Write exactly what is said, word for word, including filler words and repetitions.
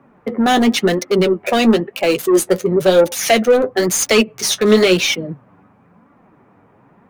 management in employment cases that involved federal and state discrimination.